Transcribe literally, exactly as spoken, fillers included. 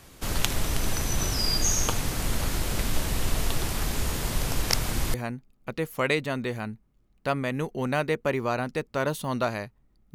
ਹਨ ਅਤੇ ਫੜੇ ਜਾਂਦੇ ਹਨ ਤਾਂ ਮੈਨੂੰ ਉਨ੍ਹਾਂ ਦੇ ਪਰਿਵਾਰਾਂ 'ਤੇ ਤਰਸ ਆਉਂਦਾ ਹੈ